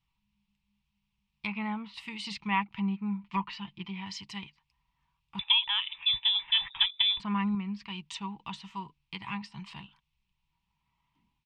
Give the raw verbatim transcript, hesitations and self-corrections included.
Jeg kan nærmest fysisk mærke panikken vokser i det her citat. Og så mange mennesker i et tog, og så få et angstanfald.